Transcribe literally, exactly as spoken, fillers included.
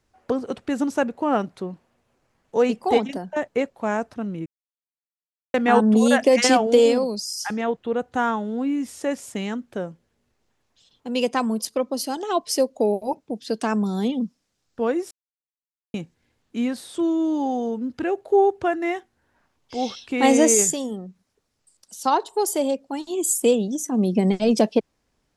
Eu tô pesando, sabe quanto? Me conta. oitenta e quatro, amiga. A minha altura Amiga é de um. A Deus. minha altura tá um e sessenta. Amiga, tá muito desproporcional pro seu corpo, pro seu tamanho. Pois é. Isso me preocupa, né? Mas Porque. assim, só de você reconhecer isso, amiga, né? E de